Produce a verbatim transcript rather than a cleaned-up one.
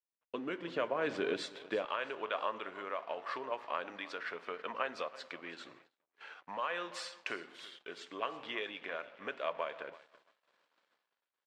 Und möglicherweise ist der eine oder andere Hörer auch schon auf einem dieser Schiffe im Einsatz gewesen. Miles Töss ist langjähriger Mitarbeiter